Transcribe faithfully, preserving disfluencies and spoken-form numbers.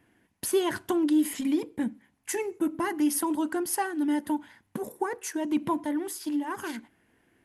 Pierre Tanguy Philippe, tu ne peux pas descendre comme ça. Non mais attends, pourquoi tu as des pantalons si larges?